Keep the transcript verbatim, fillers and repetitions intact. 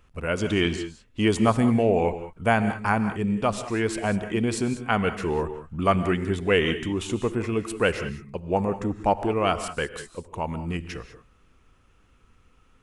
But as it is, he is nothing more than an industrious and innocent amateur blundering his way to a superficial expression of one or two popular aspects of common nature.